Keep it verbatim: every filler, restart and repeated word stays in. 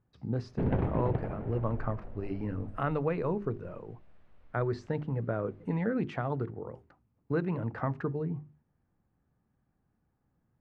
Missed it. Okay, I live uncomfortably. You know, on the way over though, I was thinking about in the early childhood world, living uncomfortably.